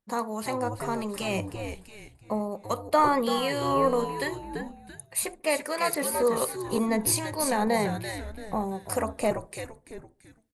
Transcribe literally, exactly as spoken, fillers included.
다고 생각하는 게, 어, 어떤 이유로든 쉽게 끊어질 수 있는 친구면은, 어, 그렇게